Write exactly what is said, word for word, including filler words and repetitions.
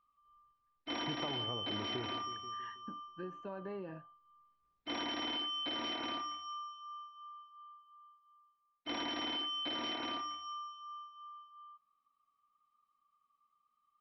اكيد طبعا غلط، امال فين؟ في السعودية.